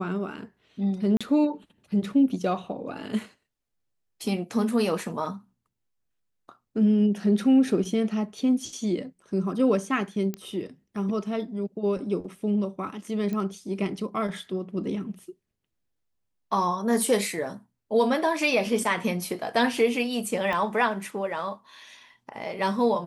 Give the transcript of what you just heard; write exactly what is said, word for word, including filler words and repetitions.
玩玩。嗯，腾冲腾冲比较好玩。品腾冲有什么？嗯，腾冲首先它天气很好，就我夏天去，然后它如果有风的话，基本上体感就二十多度的样子。哦，那确实，我们当时也是夏天去的，当时是疫情，然后不让出，然后，呃，然后我